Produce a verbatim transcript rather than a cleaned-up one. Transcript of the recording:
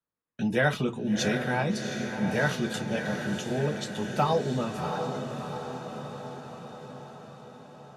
Een dergelijke onzekerheid, een dergelijk gebrek aan controle is totaal onaanvaardbaar.